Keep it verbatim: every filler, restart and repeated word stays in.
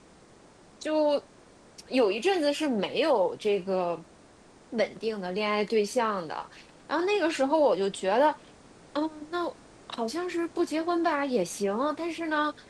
就有一阵子是没有这个稳定的恋爱对象的。然后那个时候我就觉得，嗯，那好像是不结婚吧也行，但是呢。